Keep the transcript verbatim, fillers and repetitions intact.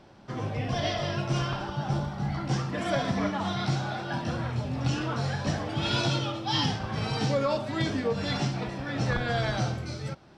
Well, all three of you, I think.